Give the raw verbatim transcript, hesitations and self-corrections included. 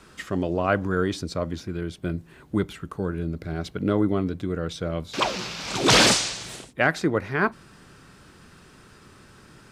from a library, since obviously there's been whips recorded in the past, but no, we wanted to do it ourselves. Actually, what happened